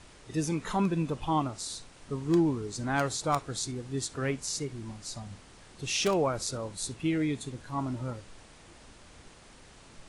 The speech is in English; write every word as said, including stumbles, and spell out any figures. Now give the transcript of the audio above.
It is incumbent upon us, the rulers and aristocracy of this great city, my son, to show ourselves superior to the common herd.